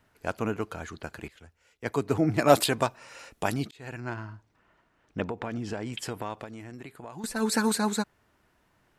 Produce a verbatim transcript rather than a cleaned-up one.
Já to nedokážu tak rychle. Jako to uměla třeba paní Černá, nebo paní Zajícová, paní Hendrichová. Husa, husa, husa, husa.